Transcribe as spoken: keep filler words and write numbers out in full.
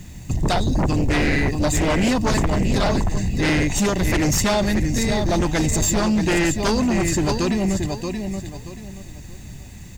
tal donde la ciudadanía puede encontrar eh, georreferenciadamente la localización de todos los observatorios.